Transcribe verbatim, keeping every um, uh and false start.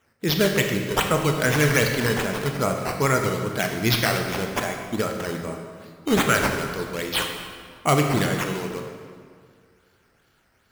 És betekintett az ezerkilencszázötvenhat forradalom utáni vizsgálóbizottság irataiba, és más iratokba is, amit kirajzolódott.